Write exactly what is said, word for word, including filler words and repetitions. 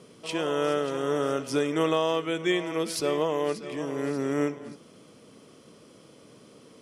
کرد، زین العابدین رو سوار کرد.